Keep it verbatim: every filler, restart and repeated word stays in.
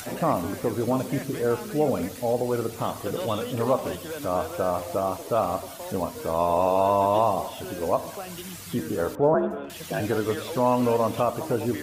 tongue, because we want to keep the air flowing all the way to the top. We don't want it interrupted. Da, da, da, da. We want da. If you go up, keep the air flowing, and get a good strong note on top, because you've